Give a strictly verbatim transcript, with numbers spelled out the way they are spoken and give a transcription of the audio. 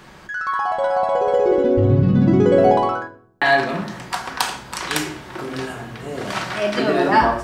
album